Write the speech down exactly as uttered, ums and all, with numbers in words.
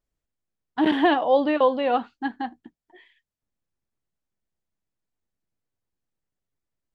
Oluyor oluyor.